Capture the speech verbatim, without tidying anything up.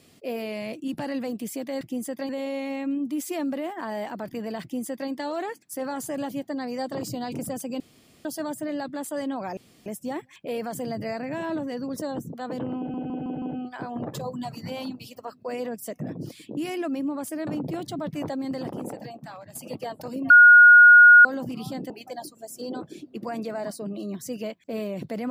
Eh, y para el veintisiete, quince, treinta de diciembre, a, a partir de las quince treinta horas, se va a hacer la fiesta de Navidad tradicional que se hace aquí en se va a hacer en la Plaza de Nogales, ¿ya? Eh, va a ser la entrega de regalos, de dulces, va a haber un, un show navideño, un viejito pascuero, etcétera. Y lo mismo va a ser el veintiocho a partir también de las quince treinta horas. Así que quedan todos invitados. Todos los dirigentes inviten a sus vecinos y pueden llevar a sus niños. Así que eh, esperemos